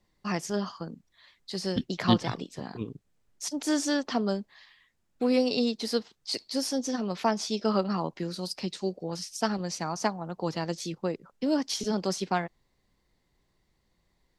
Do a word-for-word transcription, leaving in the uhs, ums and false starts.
还是很就是依靠家里这样，嗯、甚至是他们不愿意，就是就就甚至他们放弃一个很好的，比如说可以出国上他们想要向往的国家的机会，因为其实很多西方人